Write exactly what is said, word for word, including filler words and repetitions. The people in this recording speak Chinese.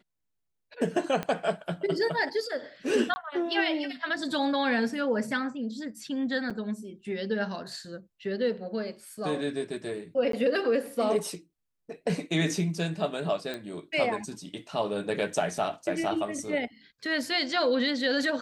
对，真的就是你知道吗？因为因为他们是中东人，所以我相信就是清真的东西绝对好吃，绝对不会骚。对对对对对，对，绝对不会骚。因为清因为清真他们好像有他们对呀、自己一套的那个宰杀宰对对杀方式。对对对对，所以就我就觉得就